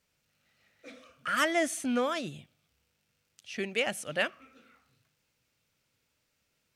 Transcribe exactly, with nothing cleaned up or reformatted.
Alles neu. Schön wär's, oder?